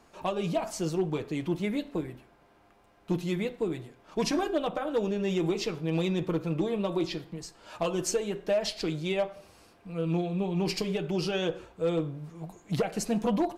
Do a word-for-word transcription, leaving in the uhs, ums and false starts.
Але як це зробити? І тут є відповідь. Тут є відповіді. Очевидно, напевно, вони не є вичерпними, ми не претендуємо на вичерпність. Але це є те, що є, ну, ну, ну, що є дуже е, якісним продуктом.